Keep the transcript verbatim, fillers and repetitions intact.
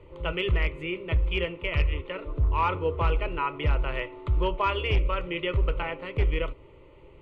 Tamil magazine Nakkiran के editor are Gopal का नाम भी आता है। गोपाल ने एक बार मीडिया को बताया था कि वीरप्पन